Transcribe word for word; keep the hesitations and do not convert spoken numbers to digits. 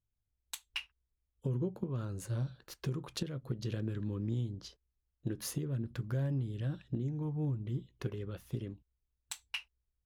Orw'okubanza titurikukira kugira mirimo mingi, nitusiiba nitugaaniira ninga obundi tureeba firimu.